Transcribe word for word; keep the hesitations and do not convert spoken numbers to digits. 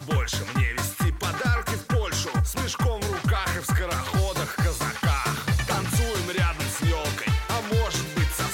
больше мне везти подарки в Польшу, с мешком в руках и в скороходах, казаках. Танцуем рядом с елкой, а может быть